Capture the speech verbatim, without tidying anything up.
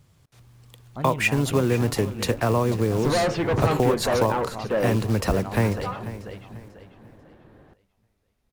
Options were limited to alloy wheels, a quartz clock, and metallic paint.